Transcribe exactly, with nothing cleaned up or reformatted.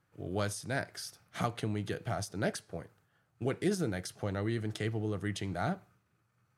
well, what's next? How can we get past the next point? What is the next point? Are we even capable of reaching that?